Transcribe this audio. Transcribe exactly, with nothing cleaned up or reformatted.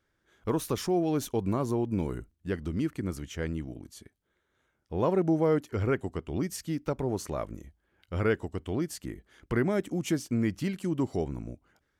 розташовувались одна за одною, як домівки на звичайній вулиці. Лаври бувають греко-католицькі та православні. Греко-католицькі приймають участь не тільки у духовному,